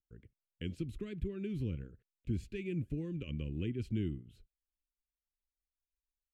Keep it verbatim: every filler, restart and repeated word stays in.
and subscribe to our newsletter to stay informed on the latest news.